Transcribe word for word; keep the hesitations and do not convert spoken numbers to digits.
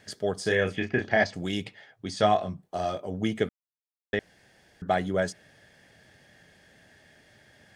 export sales. Just this past week, we saw a, a week of by U S